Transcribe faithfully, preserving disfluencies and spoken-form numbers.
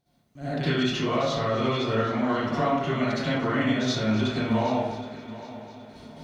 Activities to us are those that are more impromptu and extemporaneous and just involve